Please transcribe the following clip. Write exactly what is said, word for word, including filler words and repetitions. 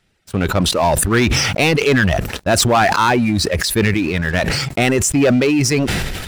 when it comes to all three, and internet. That's why I use Xfinity Internet, and it's the amazing